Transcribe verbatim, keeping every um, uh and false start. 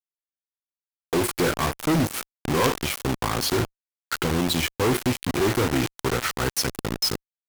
Auf der A fünf nördlich von Basel stauen sich häufig die L K W vor der Schweizer Grenze.